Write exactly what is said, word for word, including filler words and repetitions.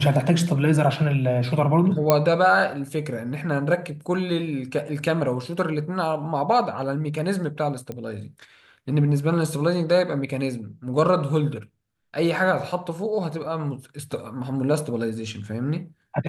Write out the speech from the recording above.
مش هتحتاج ستابلايزر عشان الشوتر برضو؟ هو ده بقى الفكرة، ان احنا هنركب كل الك... الكاميرا والشوتر الاتنين مع بعض على الميكانيزم بتاع الاستابلايزنج. لان بالنسبة لنا الاستابلايزنج ده يبقى ميكانيزم مجرد هولدر، اي حاجة هتحط فوقه هتبقى مت- است... معمول لها استابلايزيشن، فاهمني؟